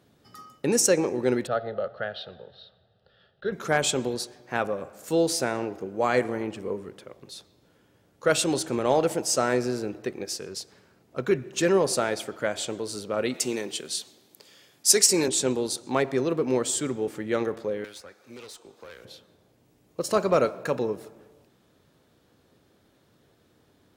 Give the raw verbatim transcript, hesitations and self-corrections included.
In this segment, we're going to be talking about crash cymbals. Good crash cymbals have a full sound with a wide range of overtones. Crash cymbals come in all different sizes and thicknesses. A good general size for crash cymbals is about eighteen inches. sixteen inch cymbals might be a little bit more suitable for younger players, like middle school players. Let's talk about a couple of